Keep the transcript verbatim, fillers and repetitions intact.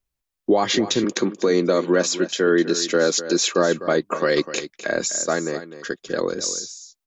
Washington complained of respiratory distress described by Craik as "synechialis".